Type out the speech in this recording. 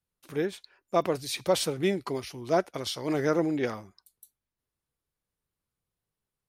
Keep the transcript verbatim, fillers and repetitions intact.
Després va participar servint com a soldat a la Segona Guerra Mundial.